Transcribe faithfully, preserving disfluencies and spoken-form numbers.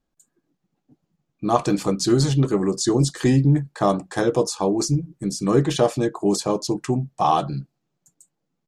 Nach den französischen Revolutionskriegen kam Kelbertshausen ins neu geschaffene Großherzogtum Baden.